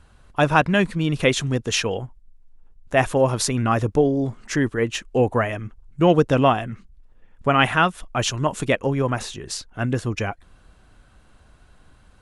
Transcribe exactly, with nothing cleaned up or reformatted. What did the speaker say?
I've had no communication with the shore, therefore have seen neither Ball, Troubridge, or Graham, nor with the Lion. When I have, I shall not forget all your messages, and little Jack.